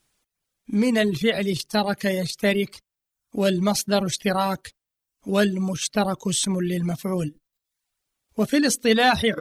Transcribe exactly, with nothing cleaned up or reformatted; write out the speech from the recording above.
من الفعل اشترك يشترك، والمصدر اشتراك، والمشترك اسم للمفعول. وفي الاصطلاح